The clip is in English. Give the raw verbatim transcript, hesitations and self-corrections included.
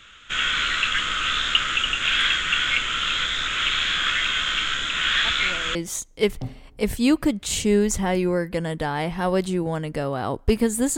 If if you could choose how you were gonna die, how would you want to go out? Because this